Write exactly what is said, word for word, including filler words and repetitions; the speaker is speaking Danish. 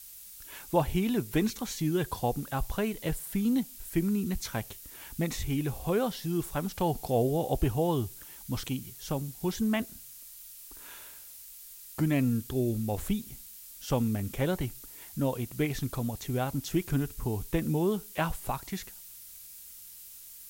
hvor hele venstre side af kroppen er præget af fine, feminine træk, mens hele højre side fremstår grovere og behåret, måske som hos en mand. Gynandromorfi, som man kalder det, når et væsen kommer til verden tvekønnet på den måde, er faktisk